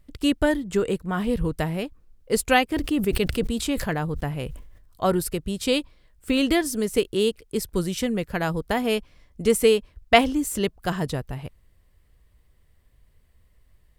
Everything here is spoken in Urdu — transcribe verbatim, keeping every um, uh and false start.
کیپر، جو ایک ماہر ہوتا ہے، اسٹرائیکر کی وکٹ کے پیچھے کھڑا ہوتا ہے اور اس کے پیچھے فیلڈرز میں سے ایک اس پوزیشن میں کھڑا ہوتا ہے جسے پہلی سلپ کہا جاتا ہے۔